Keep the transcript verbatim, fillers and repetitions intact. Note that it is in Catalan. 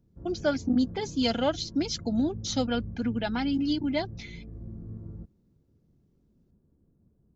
alguns dels mites i errors més comuns sobre el programari lliure